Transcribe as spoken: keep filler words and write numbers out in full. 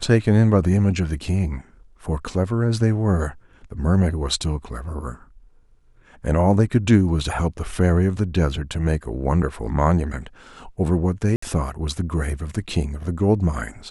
taken in by the image of the king, for clever as they were, the mermaid was still cleverer. And all they could do was to help the fairy of the desert to make a wonderful monument over what they thought was the grave of the king of the gold mines.